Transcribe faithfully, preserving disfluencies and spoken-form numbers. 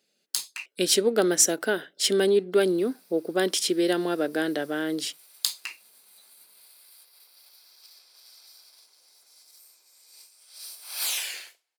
Ekibuga Masaka kimanyiddwa nnyo okuba nti kibeeramu Abaganda bangi.